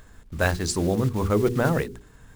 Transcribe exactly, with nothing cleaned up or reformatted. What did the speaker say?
That is the woman who Herbert married.